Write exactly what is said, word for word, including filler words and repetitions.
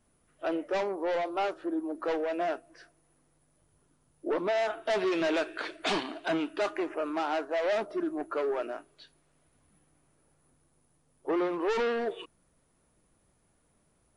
أن تنظر ما في المكونات، وما أذن لك أن تقف مع ذوات المكونات. قل انظروا